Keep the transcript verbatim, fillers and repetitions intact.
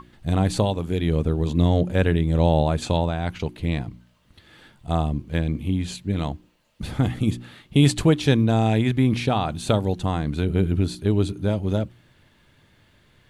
and I saw the video. There was no editing at all. I saw the actual cam, um, and he's, you know, he's he's twitching. Uh, he's being shot several times. It, it was it was that was that.